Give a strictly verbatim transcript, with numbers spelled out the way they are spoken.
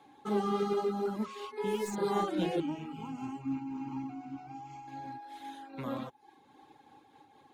Israel.